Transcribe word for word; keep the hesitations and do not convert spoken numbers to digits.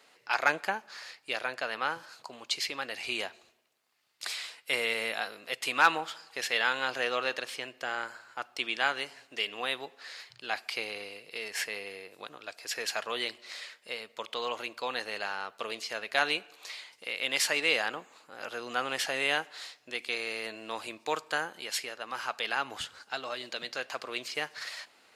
arranca y arranca además con muchísima energía. Eh, estimamos que serán alrededor de trescientas actividades de nuevo las que eh, se bueno las que se desarrollen eh, por todos los rincones de la provincia de Cádiz, eh, en esa idea, ¿no? redundando en esa idea de que nos importa, y así además apelamos a los ayuntamientos de esta provincia